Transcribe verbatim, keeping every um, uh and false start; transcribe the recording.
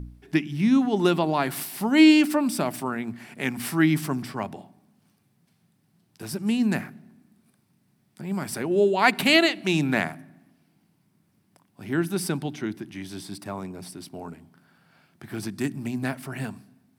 that you will live a life free from suffering and free from trouble. Does it mean that? Now you might say, well, why can't it mean that? Well, here's the simple truth that Jesus is telling us this morning. Because it didn't mean that for him.